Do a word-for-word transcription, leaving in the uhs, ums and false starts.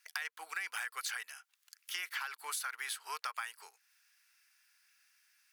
आइपुग्नै भएको छैन। के खालको सर्भिस हो तपाईको?